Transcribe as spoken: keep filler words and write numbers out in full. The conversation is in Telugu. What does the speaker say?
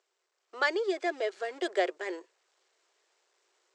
మనియద మెవ్వండు గర్భన్